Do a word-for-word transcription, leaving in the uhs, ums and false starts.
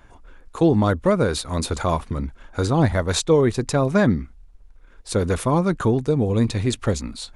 "Call my brothers," answered Halfman, "as I have a story to tell them." So the father called them all into his presence.